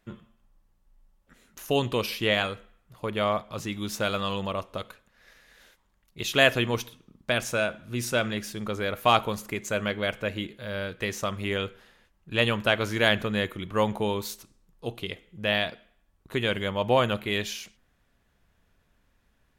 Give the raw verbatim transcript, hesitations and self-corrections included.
fontos jel, hogy a, az Eagles ellen alul maradtak. És lehet, hogy most persze visszaemlékszünk, azért a Falcons-t kétszer megverte uh, Taysom Hill, lenyomták az iránytól nélküli Broncos-t, oké, okay, de könyörgöm, a bajnok és